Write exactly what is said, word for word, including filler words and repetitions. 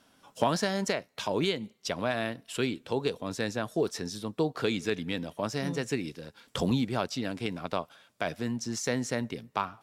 黄珊珊在讨厌蒋万安，所以投给黄珊珊或陈时中都可以。这里面的黄珊珊在这里的同意票竟然可以拿到百分之三十三点八，